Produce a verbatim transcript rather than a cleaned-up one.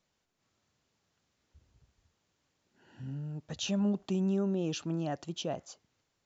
почему ты не умеешь мне отвечать